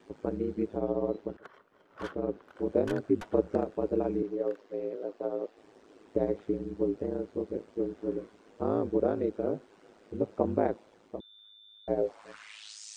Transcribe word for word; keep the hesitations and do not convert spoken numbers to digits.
तो पनीर भी था और मतलब होता है ना कि पतला पतला ले लिया उसमें, ऐसा कैशिंग बोलते हैं उसको, बोले हाँ बुरा नहीं था, मतलब कम बैक है उसमें।